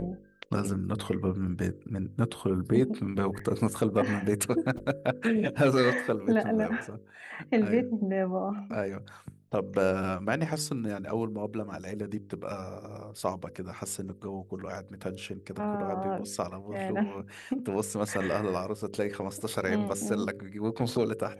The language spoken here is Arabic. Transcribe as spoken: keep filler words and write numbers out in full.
لازم ندخل باب من بيت من ندخل البيت من باب ندخل باب من بيته. لازم ندخل البيت لا من بابه، لا، صح. البيت ايوه، من بابه. ايوه. طب آه، مع اني حاسس ان يعني اول مقابله مع العيله دي بتبقى صعبه كده، حاسس ان الجو كله قاعد متنشن كده، كله قاعد اه بيبص على فعلا. بوشه. تبص مثلا لاهل العروسه تلاقي خمستاشر عين بس م- لك بيجيبوكم فوق لتحت.